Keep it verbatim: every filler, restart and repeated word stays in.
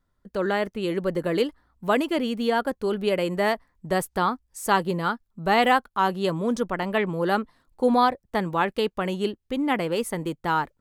தொள்ளாயிரத்தி எழுபதுகளில் வணிக ரீதியாக தோல்வியடைந்த தஸ்தான், சாகினா, பைராக் ஆகிய மூன்று படங்கள் மூலம் குமார் தன் வாழ்க்கைப் பணியில் பின்னடைவை சந்தித்தார்.